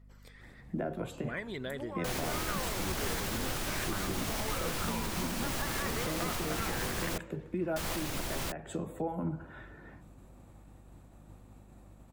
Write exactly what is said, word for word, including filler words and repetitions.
That was the Miami United. Pyramid attacks or form.